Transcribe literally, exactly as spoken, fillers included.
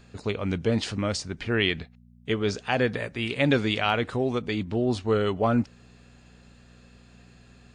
on the bench for most of the period. It was added at the end of the article that the Bulls were one